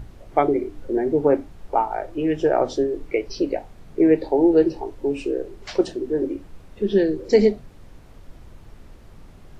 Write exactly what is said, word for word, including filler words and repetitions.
伴侣可能就会把音乐治疗师给替掉，因为投入跟产出是不成正比。就是这些